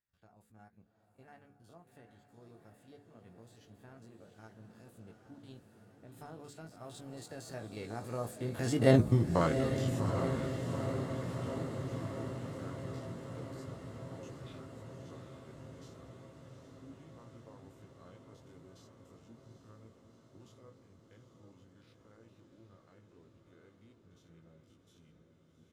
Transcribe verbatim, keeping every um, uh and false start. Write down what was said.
aufmerken. In einem sorgfältig choreografierten und im russischen Fernsehen übertragenen Treffen mit Putin empfahl Russlands Außenminister Sergei Lavrov den Präsidenten beiläufig verhandelt.